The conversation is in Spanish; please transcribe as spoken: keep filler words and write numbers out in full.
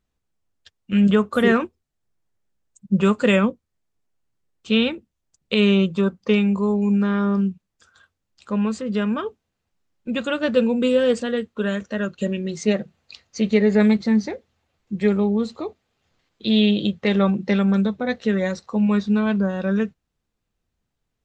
Mm, Yo Sí. creo, yo creo que eh, yo tengo una, ¿cómo se llama? Yo creo que tengo un video de esa lectura del tarot que a mí me hicieron. Si quieres, dame chance, yo lo busco y, y te lo, te lo mando para que veas cómo es una verdadera lectura.